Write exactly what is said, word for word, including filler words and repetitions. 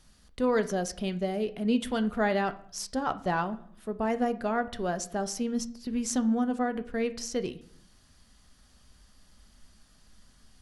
Towards us came they, and each one cried out, Stop thou, for by thy garb to us thou seemest to be some one of our depraved city.